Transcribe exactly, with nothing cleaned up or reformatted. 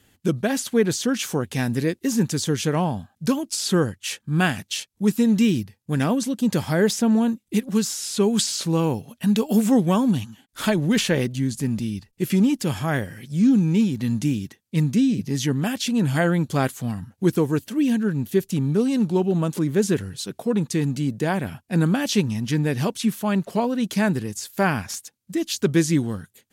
The best way to search for a candidate isn't to search at all. Don't search, match with Indeed. When I was looking to hire someone, it was so slow and overwhelming. I wish I had used Indeed. If you need to hire, you need Indeed. Indeed is your matching and hiring platform with over three hundred fifty million global monthly visitors, according to Indeed data, and a matching engine that helps you find quality candidates fast. Ditch the busy work.